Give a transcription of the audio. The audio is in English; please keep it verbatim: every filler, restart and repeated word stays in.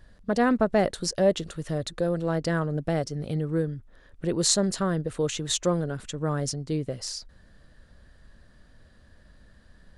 Madame Babette was urgent with her to go and lie down on the bed in the inner room, but it was some time before she was strong enough to rise and do this.